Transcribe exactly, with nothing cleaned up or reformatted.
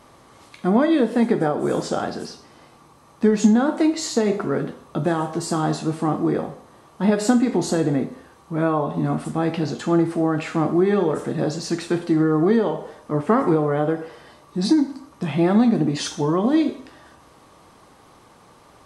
I want you to think about wheel sizes. There's nothing sacred about the size of a front wheel. I have some people say to me, well, you know, if a bike has a twenty-four inch front wheel, or if it has a six fifty rear wheel, or front wheel rather, isn't the handling going to be squirrely?